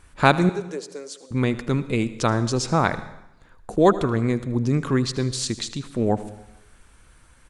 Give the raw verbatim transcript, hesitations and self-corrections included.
Having the distance would make them eight times as high. Quartering it would increase them sixty-four.